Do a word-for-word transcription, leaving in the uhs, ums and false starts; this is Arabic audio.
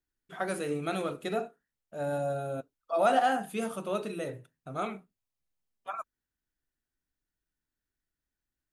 حاجه زي مانوال كده، آه، تبقى ورقه فيها خطوات اللاب. تمام.